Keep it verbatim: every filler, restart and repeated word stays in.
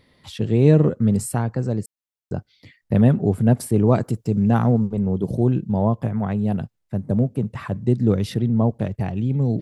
غير من الساعة كذا للساعة كذا، تمام، وفي نفس الوقت تمنعه من دخول مواقع معينة. فأنت ممكن تحدد له عشرين موقع تعليمي